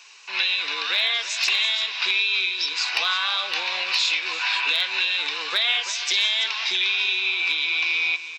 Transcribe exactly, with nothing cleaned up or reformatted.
Rest in peace, why won't you let me rest in peace?